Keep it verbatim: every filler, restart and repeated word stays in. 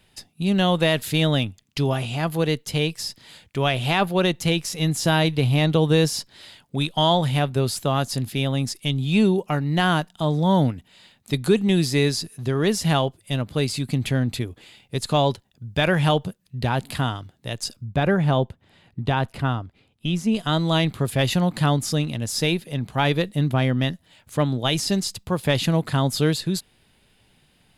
You know that feeling. Do I have what it takes? Do I have what it takes inside to handle this? We all have those thoughts and feelings, and you are not alone. The good news is there is help and a place you can turn to. It's called better help dot com. That's better help dot com. Easy online professional counseling in a safe and private environment from licensed professional counselors who's